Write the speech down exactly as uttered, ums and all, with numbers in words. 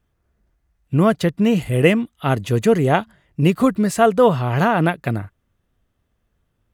ᱱᱚᱶᱟ ᱪᱟᱹᱴᱱᱤ ᱦᱮᱲᱮᱢ ᱟᱨ ᱡᱚᱡᱚ ᱨᱮᱭᱟᱜ ᱱᱤᱠᱷᱩᱴ ᱢᱮᱥᱟᱞ ᱫᱚ ᱦᱟᱦᱟᱲᱟᱜ ᱟᱱᱟᱜ ᱠᱟᱱᱟ ᱾